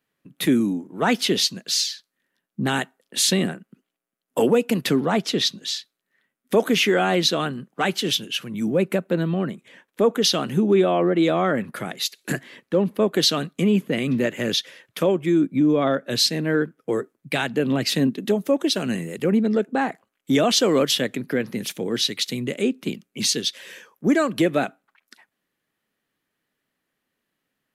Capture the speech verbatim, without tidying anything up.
to righteousness, not sin. Awaken to righteousness. Focus your eyes on righteousness when you wake up in the morning. Focus on who we already are in Christ. Don't focus on anything that has told you you are a sinner or God doesn't like sin. Don't focus on any of that. Don't even look back. He also wrote Second Corinthians four, sixteen to eighteen. He says, we don't give up